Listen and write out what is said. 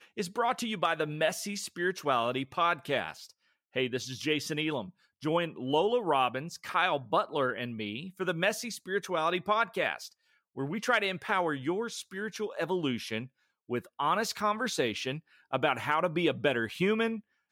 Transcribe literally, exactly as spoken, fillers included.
is brought to you by the Messy Spirituality Podcast. Hey, this is Jason Elam. Join Lola Robbins, Kyle Butler, and me for the Messy Spirituality Podcast, where we try to empower your spiritual evolution with honest conversation about how to be a better human,